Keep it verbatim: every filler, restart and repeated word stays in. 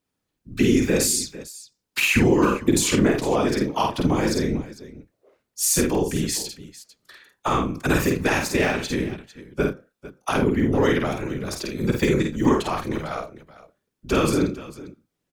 be this pure instrumentalizing, optimizing, simple beast. Um, and I think that's the attitude that, that I would be worried about in investing. And the thing that you're talking about doesn't, doesn't